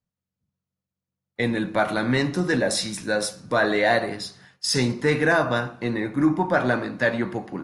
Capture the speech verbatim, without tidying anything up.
En el Parlamento de las Islas Baleares se integraba en el Grupo Parlamentario Popular.